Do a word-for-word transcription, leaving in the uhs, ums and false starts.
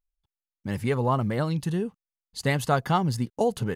And if you have a lot of mailing to do, Stamps dot com is the ultimate